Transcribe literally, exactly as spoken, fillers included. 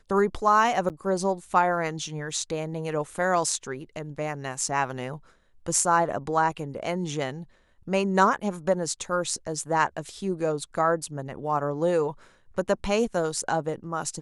The reply of a grizzled fire engineer standing at O'Farrell Street and Van Ness Avenue, beside a blackened engine, may not have been as terse as that of Hugo's guardsman at Waterloo, but the pathos of it must have